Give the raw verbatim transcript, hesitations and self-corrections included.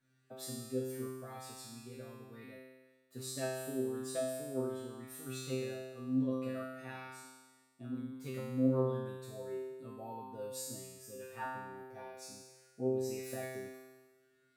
and we go through a process and we get all the way to, to step four. And step four is where we first take a, a look at our past and we take a moral inventory of all of those things that have happened in our past and what was the effect